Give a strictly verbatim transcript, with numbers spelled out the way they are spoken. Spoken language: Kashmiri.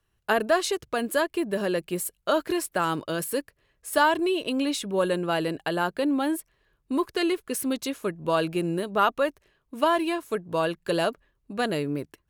ارداہ شتھ پنژاہ کہِ دہلہِ کِس ٲخرس تام ٲسٕکھ سارنٕے انگلش بولن والٮ۪ن علاقن منٛز مُختلِف قٕسمٕچہِ فُٹ بال گِنٛدنہٕ باپتھ واریاہ فُٹ بال کلب بنٲوۍمٕتۍ۔